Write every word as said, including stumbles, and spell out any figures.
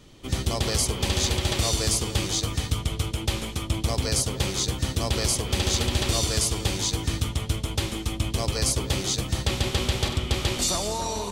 Nova solution, nova solution, nova solution, nova solution, nova solution, nova solution.